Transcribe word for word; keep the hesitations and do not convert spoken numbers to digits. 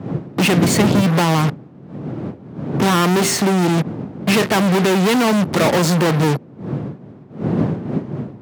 že by se hýbala. Já myslím, že tam bude jenom pro ozdobu.